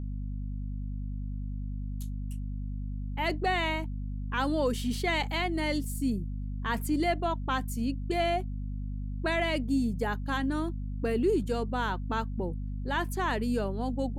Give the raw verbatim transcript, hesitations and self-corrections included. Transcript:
Ẹgbẹ́ àwọn òṣìṣẹ́ N L C àti Labour Party gbé pẹ́rẹ́gì ìjà kaná pẹ̀lú ìjọba àpapọ̀ látàrí ọ̀wọ́ngógó